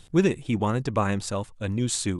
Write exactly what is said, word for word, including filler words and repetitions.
With it, he wanted to buy himself a new suit.